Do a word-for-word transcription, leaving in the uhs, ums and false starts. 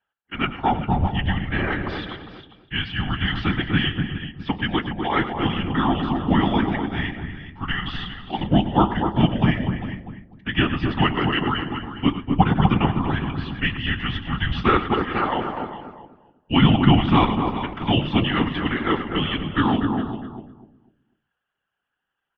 And then probably what you do next is you reduce, I think they, something like five million barrels of oil, I think they produce on the world market globally. Again, this is going by memory, but whatever the number is, maybe you just reduce that by half. Oil goes up, because all of a sudden you have two and a half million barrels.